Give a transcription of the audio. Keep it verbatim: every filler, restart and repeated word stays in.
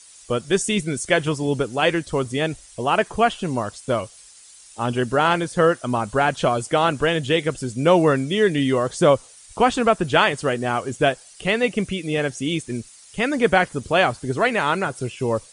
But this season, the schedule's a little bit lighter towards the end. A lot of question marks, though. Andre Brown is hurt. Ahmad Bradshaw is gone. Brandon Jacobs is nowhere near New York. So the question about the Giants right now is that can they compete in the N F C East, and can they get back to the playoffs? Because right now, I'm not so sure.